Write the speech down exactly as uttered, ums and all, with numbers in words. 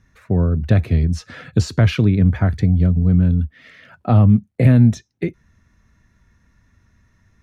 for decades, especially impacting young women. Um, and it,